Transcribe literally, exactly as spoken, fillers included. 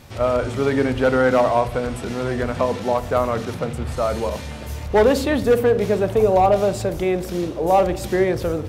uh, is really going to generate our offense and really going to help lock down our defensive side well. Well, this year's different because I think a lot of us have gained some, a lot of experience over the